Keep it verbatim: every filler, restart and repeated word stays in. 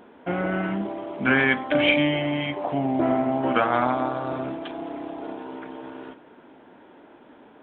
dreptul și curat.